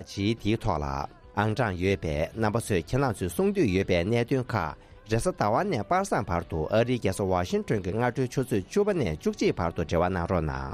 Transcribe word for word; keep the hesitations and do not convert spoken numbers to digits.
及地托了。昂张月白，那么随前浪去松丢月白那段卡，这是台湾年八三帕多，而里给是华盛顿跟亚洲区最九八年九几帕多这万纳罗纳。